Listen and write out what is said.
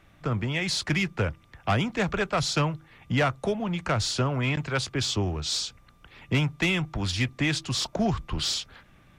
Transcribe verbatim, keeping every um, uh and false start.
também a escrita, a interpretação e a comunicação entre as pessoas. Em tempos de textos curtos,